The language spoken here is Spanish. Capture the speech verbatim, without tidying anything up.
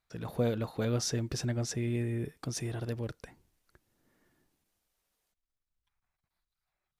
Los juegos, los juegos se empiezan a conseguir, considerar deporte.